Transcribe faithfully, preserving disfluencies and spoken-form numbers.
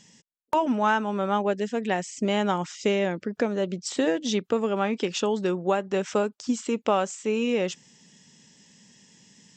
Pour moi, mon moment what the fuck de la semaine, en fait, un peu comme d'habitude, j'ai pas vraiment eu quelque chose de what the fuck qui s'est passé. Euh, je